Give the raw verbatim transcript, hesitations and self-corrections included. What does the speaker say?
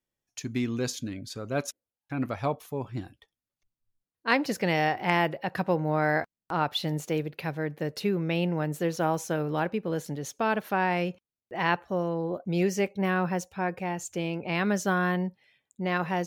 to be listening. So that's kind of a helpful hint. I'm just going to add a couple more options. David covered the two main ones. There's also a lot of people listen to Spotify. Apple Music now has podcasting. Amazon now has